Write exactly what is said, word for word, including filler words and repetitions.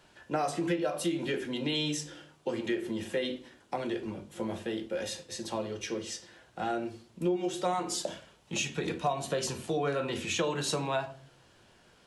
Now it's completely up to you. You can do it from your knees or you can do it from your feet. I'm going to do it from my feet, but it's, it's entirely your choice. Um, normal stance, you should put your palms facing forward underneath your shoulders somewhere.